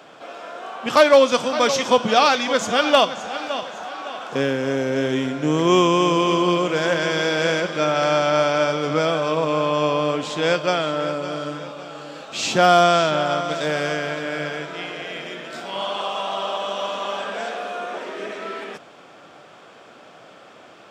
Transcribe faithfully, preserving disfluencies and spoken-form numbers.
میخوای روزه خون باشی؟ خب یا علی بسم الله. ای نور قلب عاشقم، شمع